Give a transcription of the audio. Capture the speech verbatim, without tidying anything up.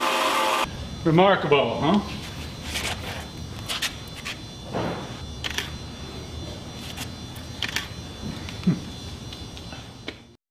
Remarkable, huh?